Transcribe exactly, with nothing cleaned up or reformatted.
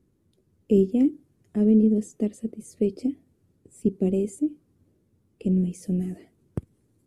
Ella ha venido a estar satisfecha si parece que no hizo nada.